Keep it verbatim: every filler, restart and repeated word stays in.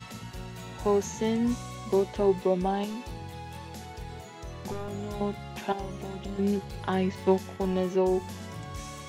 Hosin butobromine, gonotrazolone, isoconazole,